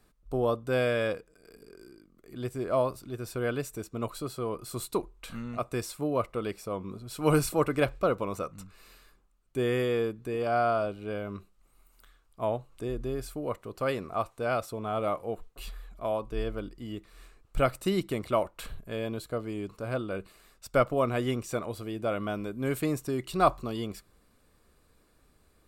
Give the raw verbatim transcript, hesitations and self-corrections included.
både lite, ja, lite surrealistiskt men också så, så stort mm. att det är svårt att liksom svårt, svårt att greppa det på något sätt. Mm. Det, det är ja, det, det är svårt att ta in att det är så nära, och ja, det är väl i praktiken klart. Eh, nu ska vi ju inte heller spä på den här jinxen och så vidare, men nu finns det ju knappt någon jinx